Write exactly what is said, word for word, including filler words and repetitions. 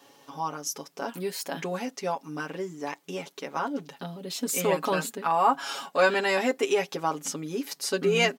Haraldsdotter. Just det. Då hette jag Maria Ekevald. Ja, det känns så egentligen konstigt. Ja, och jag menar jag hette Ekevald som gift, så det mm.